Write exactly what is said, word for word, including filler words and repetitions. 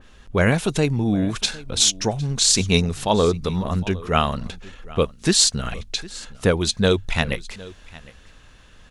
Wherever they moved, a strong singing followed them underground. But this night there was no panic.